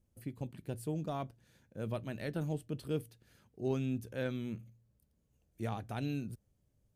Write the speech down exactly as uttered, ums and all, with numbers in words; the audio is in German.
viel Komplikation gab, äh, was mein Elternhaus betrifft. Und ähm, ja, dann